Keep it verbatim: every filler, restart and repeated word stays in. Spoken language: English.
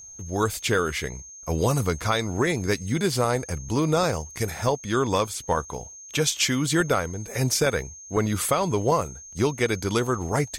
worth cherishing. A one-of-a-kind ring that you design at Blue Nile can help your love sparkle. Just choose your diamond and setting. When you found the one, you'll get it delivered right to